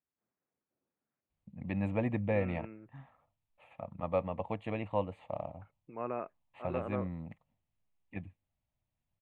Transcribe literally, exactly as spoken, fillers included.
بالنسبه لي دبان يعني. امم. فما ب... ما باخدش بالي خالص ف... ما لا لا لا. فلازم كده.